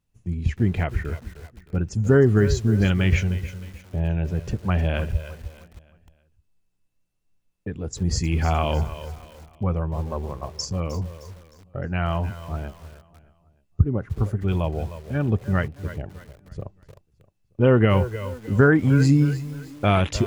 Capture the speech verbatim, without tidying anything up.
the screen capture. But it's very, very smooth animation, and as I tip my head, it lets me see how, whether I'm on level or not. So, right now, I am pretty much perfectly level, and looking right into the camera. So, there we go. Very easy uh, to